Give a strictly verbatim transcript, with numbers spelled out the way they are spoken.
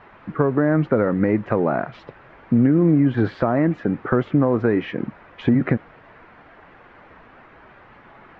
programs that are made to last. Noom uses science and personalization, so you can